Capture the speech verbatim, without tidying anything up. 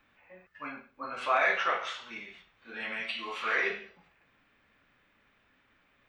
When when the fire trucks leave, do they make you afraid?